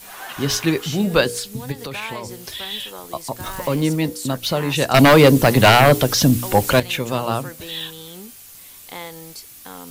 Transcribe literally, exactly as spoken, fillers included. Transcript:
jestli vůbec by to šlo. O, oni mi napsali, že ano, jen tak dál, tak jsem pokračovala.